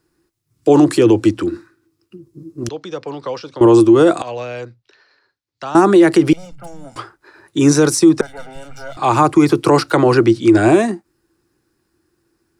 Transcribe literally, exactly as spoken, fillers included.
ponuky a dopytu. Dopyt a ponuka o všetkom rozhoduje, ale tam, ja keď vidím tú inzerciu, tak ja viem, že aha, tu je to troška môže byť iné.